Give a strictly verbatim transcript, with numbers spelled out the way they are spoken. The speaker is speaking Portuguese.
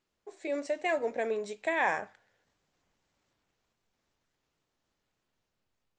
O filme, você tem algum pra me indicar?